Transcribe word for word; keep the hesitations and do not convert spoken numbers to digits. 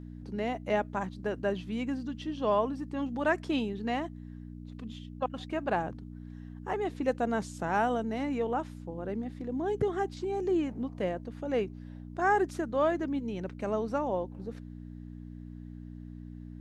né? É a parte da- das vigas e dos tijolos e tem uns buraquinhos, né? Tipo de tijolos quebrados. Aí minha filha tá na sala, né? E eu lá fora. Aí minha filha, mãe, tem um ratinho ali no teto. Eu falei, para de ser doida, menina, porque ela usa óculos. Eu